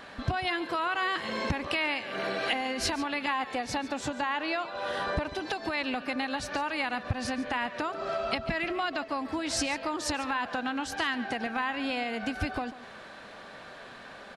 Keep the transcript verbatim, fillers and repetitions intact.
Poi ancora perché eh, siamo legati al Santo Sudario per tutto quello che nella storia ha rappresentato e per il modo con cui si è conservato nonostante le varie difficoltà.